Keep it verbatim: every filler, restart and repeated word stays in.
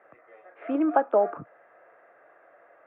фильм потоп